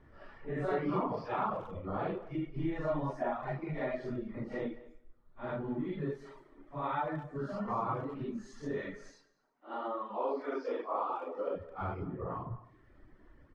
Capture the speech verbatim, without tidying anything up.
It's like he's almost God looking, right? He, he is almost God. I think actually you can take, I believe it's five versus five, I think it's six. Um, I was going to say five, but I could be wrong.